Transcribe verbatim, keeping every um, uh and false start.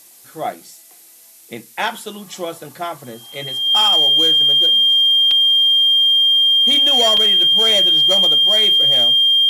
Christ in absolute trust and confidence in his power, wisdom, and goodness. He knew already the prayers that his grandmother prayed for him